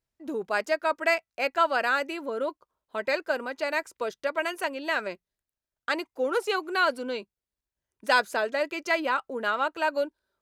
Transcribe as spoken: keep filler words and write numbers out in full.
धुवपाचे कपडे एका वराआदीं व्हरूंक हॉटेल कर्मचाऱ्यांक स्पश्टपणान सांगिल्लें हांवें, आनी कोणूच येवंक ना अजूनय. जापसालदारकेच्या ह्या उणावाक लागून